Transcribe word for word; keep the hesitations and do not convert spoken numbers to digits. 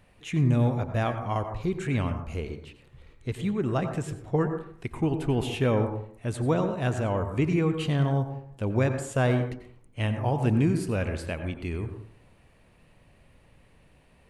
let you know about our Patreon page. If you would like to support the Cool Tools Show, as well as our video channel, the website, and all the newsletters that we do,